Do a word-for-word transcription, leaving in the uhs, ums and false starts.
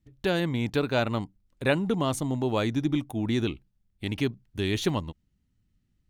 തെറ്റായ മീറ്റർ കാരണം രണ്ട് മാസം മുമ്പ് വൈദ്യുതി ബിൽ കൂടിയതിൽ എനിക്ക് ദേഷ്യം വന്നു.